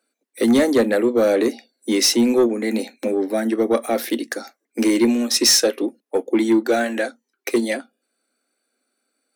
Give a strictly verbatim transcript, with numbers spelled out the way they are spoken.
Ennyanja Nalubaale y'esinga obunene mu buvanjuba bwa Afirika ng'eri mu nsi ssatu okuli Uganda, Kenya